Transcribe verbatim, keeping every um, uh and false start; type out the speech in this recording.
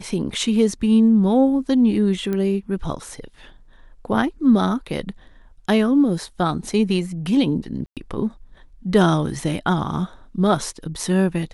I think she has been more than usually repulsive. Quite marked. I almost fancy these Gillingden people, dull as they are, must observe it.